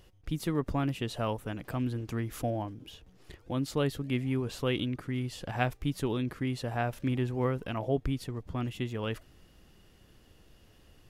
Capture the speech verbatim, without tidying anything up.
Pizza replenishes health, and it comes in three forms. One slice will give you a slight increase, a half pizza will increase a half meter's worth, and a whole pizza replenishes your life.